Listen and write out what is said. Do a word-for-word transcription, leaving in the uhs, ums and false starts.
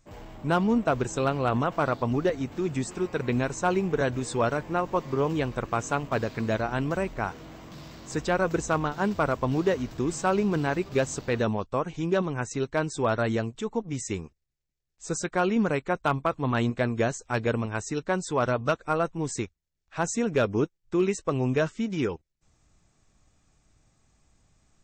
Namun tak berselang lama para pemuda itu justru terdengar saling beradu suara knalpot brong yang terpasang pada kendaraan mereka. Secara bersamaan para pemuda itu saling menarik gas sepeda motor hingga menghasilkan suara yang cukup bising. Sesekali mereka tampak memainkan gas agar menghasilkan suara bak alat musik. Hasil gabut, tulis pengunggah video.